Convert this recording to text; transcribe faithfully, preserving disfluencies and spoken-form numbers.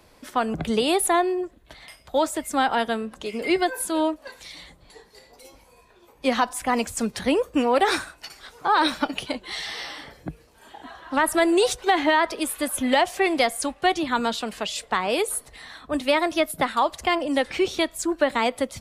von Gläsern. Prostet mal eurem Gegenüber zu. Ihr habt gar nichts zum Trinken, oder? Ah, okay. Was man nicht mehr hört, ist das Löffeln der Suppe, die haben wir schon verspeist. Und während jetzt der Hauptgang in der Küche zubereitet